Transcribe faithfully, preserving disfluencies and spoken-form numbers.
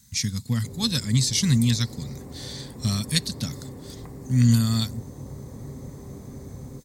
ку ар-коды, они совершенно незаконны. Это так.